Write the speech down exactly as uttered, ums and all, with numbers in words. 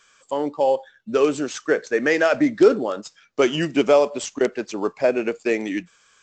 phone call, those are scripts. They may not be good ones, but you've developed a script. It's a repetitive thing that you